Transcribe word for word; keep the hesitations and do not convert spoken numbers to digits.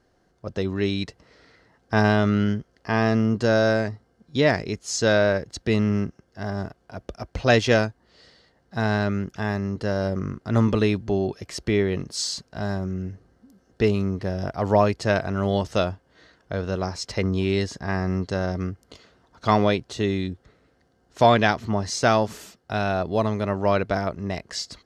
what they read. Um, and uh, yeah, it's uh, it's been uh, a, a pleasure um, and um, an unbelievable experience um, being uh, a writer and an author over the last ten years, and um, I can't wait to find out for myself uh, what I'm going to write about next.